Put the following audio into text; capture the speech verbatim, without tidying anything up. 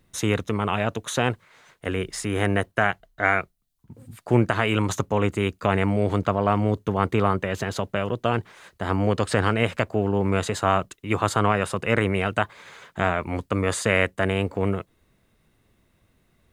siirtymän ajatukseen. Eli siihen, että ää, kun tähän ilmastopolitiikkaan ja muuhun tavallaan muuttuvaan tilanteeseen sopeudutaan. Tähän muutokseenhan ehkä kuuluu myös, ja saat Juha sanoa, jos olet eri mieltä, ää, mutta myös se, että niin kun